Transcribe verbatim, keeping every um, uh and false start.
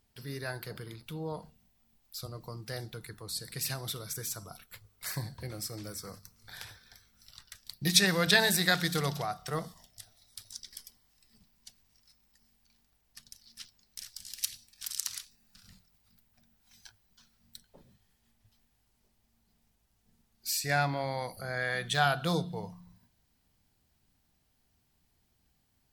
servire anche per il tuo, sono contento che, possi- che siamo sulla stessa barca e non sono da solo. Dicevo, Genesi capitolo quattro. Siamo eh, già dopo